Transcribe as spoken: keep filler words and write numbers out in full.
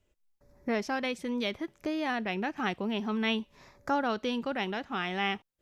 Rồi sau đây xin giải thích cái đoạn đối thoại của ngày hôm nay. Câu đầu tiên của đoạn đối thoại là